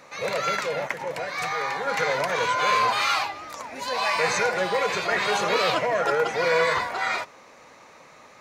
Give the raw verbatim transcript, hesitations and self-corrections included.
Well, I think they'll have to go back to the original line of scrimmage. They said they wanted to make this a little harder for